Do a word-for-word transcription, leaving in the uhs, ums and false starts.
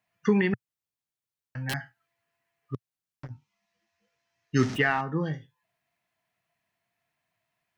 พรุ่งนี้ไม่นะหยุดยาวด้วย